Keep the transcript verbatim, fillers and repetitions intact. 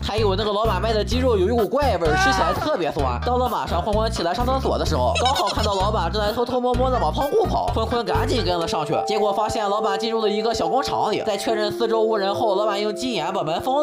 还有那个老板卖的鸡肉有一股怪味，吃起来特别酸。到了晚上，欢欢起来上厕所的时候，刚好看到老板正在偷偷摸摸的往仓库跑，坤坤赶紧跟了上去，结果发现老板进入了一个小工厂里。在确认四周无人后，老板用鸡眼把门封了。